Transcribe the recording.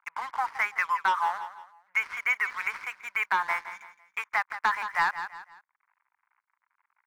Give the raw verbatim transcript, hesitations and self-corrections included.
les bons conseils de vos parents, décidez de vous laisser guider par la vie, étape par étape,